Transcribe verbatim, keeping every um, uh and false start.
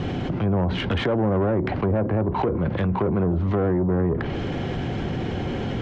you know, a shovel and a rake. We have to have equipment, and equipment is very, very